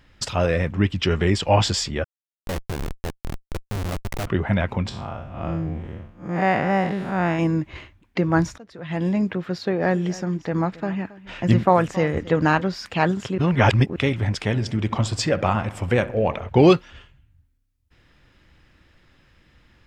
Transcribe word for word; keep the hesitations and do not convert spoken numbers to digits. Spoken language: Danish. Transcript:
af, at Ricky Gervais også siger, at han er kun en demonstrativ handling, du forsøger ligesom dem op for her? Altså Jamen, i forhold til Leonardos kærlighedsliv? Noget, jeg har det galt ved hans kærlighedsliv. Det konstaterer bare, at for hvert år, der er gået,